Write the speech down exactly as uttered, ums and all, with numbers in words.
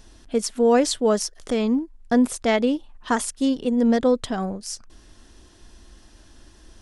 His voice was thin, unsteady, husky in the middle tones.